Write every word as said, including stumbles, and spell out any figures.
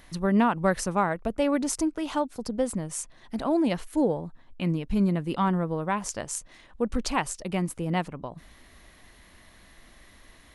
were not works of art, but they were distinctly helpful to business, and only a fool, in the opinion of the Honorable Erastus, would protest against the inevitable.